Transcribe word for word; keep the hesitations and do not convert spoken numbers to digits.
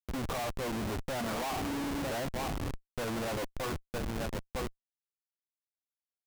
you cross over the center line, okay? So you have a first, then you have a